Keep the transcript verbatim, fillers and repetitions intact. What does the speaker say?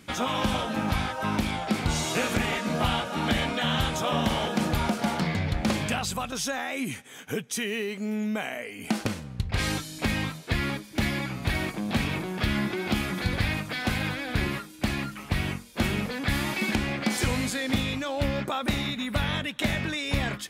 Tom, de vriend maakt me na Tom. Dat is wat er zei tegen mij. Toen zei mijn opa, weet je wat ik heb leerd?